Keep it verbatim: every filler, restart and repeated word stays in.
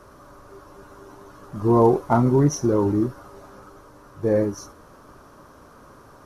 Grow angry slowly, Des.